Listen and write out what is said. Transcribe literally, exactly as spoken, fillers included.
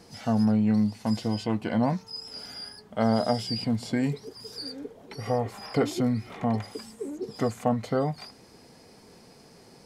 how my young fantails are getting on. Uh, as you can see, half piston, half dove fantail.